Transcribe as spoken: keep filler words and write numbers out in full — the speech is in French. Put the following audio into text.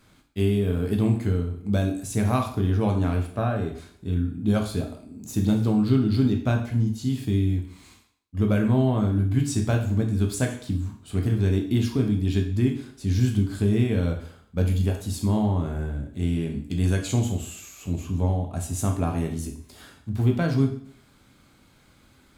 Et, euh, et donc, euh, bah, c'est rare que les joueurs n'y arrivent pas. Et, et d'ailleurs, c'est, c'est bien dit dans le jeu, le jeu n'est pas punitif. Et globalement, euh, le but, c'est pas de vous mettre des obstacles qui vous, sur lesquels vous allez échouer avec des jets de dés. C'est juste de créer euh, bah, du divertissement. Euh, et, et les actions sont, sont souvent assez simples à réaliser. Vous ne pouvez pas jouer